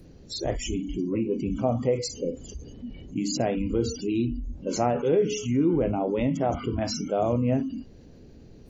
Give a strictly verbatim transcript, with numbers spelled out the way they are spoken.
It's actually to read it in context, but you say in verse three, as I urged you when I went up to Macedonia,